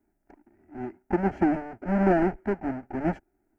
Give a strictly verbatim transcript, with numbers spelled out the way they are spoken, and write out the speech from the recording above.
Eh, ¿Cómo se vincula esto con, con eso